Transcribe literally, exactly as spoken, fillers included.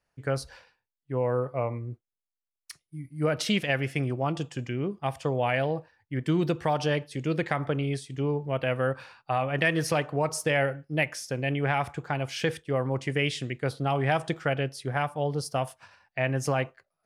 because your um, you, you achieve everything you wanted to do after a while. You do the projects, you do the companies, you do whatever. Uh, and then it's like, what's there next? And then you have to kind of shift your motivation because now you have the credits, you have all the stuff. And it's like,